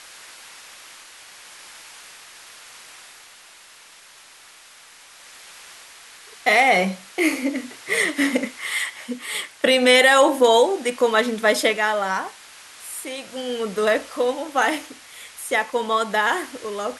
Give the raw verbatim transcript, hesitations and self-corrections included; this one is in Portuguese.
É. Primeiro é o voo, de como a gente vai chegar lá. Segundo é como vai se acomodar o local.